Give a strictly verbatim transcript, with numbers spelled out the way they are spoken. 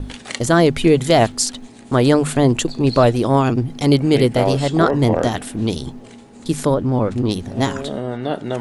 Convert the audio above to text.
As I appeared vexed, my young friend took me by the arm and admitted that he had not meant that for me. He thought more of me than that. Uh, not number